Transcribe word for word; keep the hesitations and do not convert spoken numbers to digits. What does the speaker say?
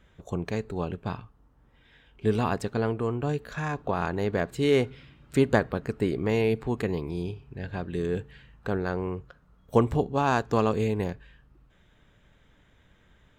คนใกล้ตัวหรือเปล่าหรือเราอาจจะกำลังโดนด้อยค่ากว่าในแบบที่ฟีดแบ็กปกติไม่พูดกันอย่างนี้นะครับหรือกำลังค้นพบว่าตัวเราเองเนี่ย